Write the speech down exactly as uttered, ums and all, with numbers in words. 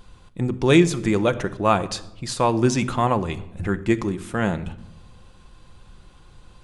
In the blaze of the electric light, he saw Lizzie Connolly and her giggly friend.